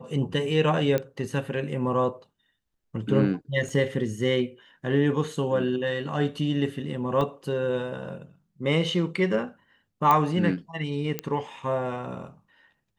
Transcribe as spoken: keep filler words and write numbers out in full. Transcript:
انت ايه رأيك تسافر الامارات؟ قلت لهم امم يعني اسافر ازاي؟ قالوا لي بص، هو الاي تي اللي في الامارات آه، ماشي وكده، فعاوزينك امم يعني ايه تروح آه،